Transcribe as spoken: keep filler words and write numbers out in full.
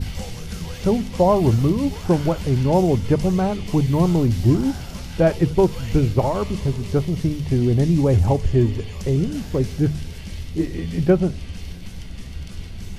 so far removed from what a normal diplomat would normally do that it's both bizarre because it doesn't seem to in any way help his aims. Like this, it, it doesn't